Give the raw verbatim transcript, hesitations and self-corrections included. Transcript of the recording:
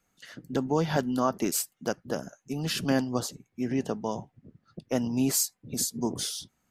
The boy had noticed that the Englishman was irritable, and missed his books.